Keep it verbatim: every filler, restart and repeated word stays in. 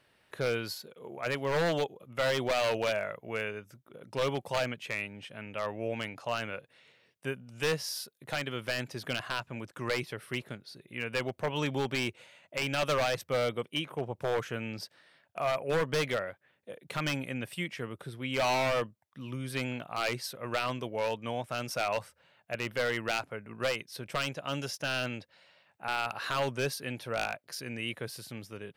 Because I think we're all very well aware with global climate change and our warming climate that this kind of event is going to happen with greater frequency. You know, there will probably will be another iceberg of equal proportions uh, or bigger coming in the future, because we are losing ice around the world, north and south, at a very rapid rate. So trying to understand uh, how this interacts in the ecosystems that it